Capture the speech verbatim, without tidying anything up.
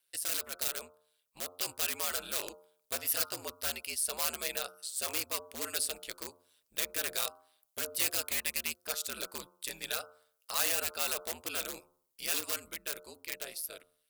ఆదేశాల ప్రకారం మొత్తం పరిమాణంలో పది శాతం మొత్తానికి సమానమైన సమీప పూర్ణ సంఖ్యకు దగ్గరగా ప్రత్యేక కేటగిరీ కస్టర్లకు చెందిన ఆయా రకాల పంపులను ఎల్ వన్ బిడ్డర్కు కేటాయిస్తారు.